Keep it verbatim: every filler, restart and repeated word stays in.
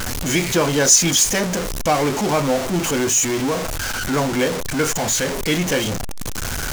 Victoria Silvstedt parle couramment, outre le suédois, l'anglais, le français et l'italien.